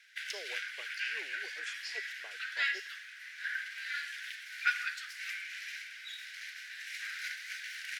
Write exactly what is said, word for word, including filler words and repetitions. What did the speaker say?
No one but you has checked my pocket.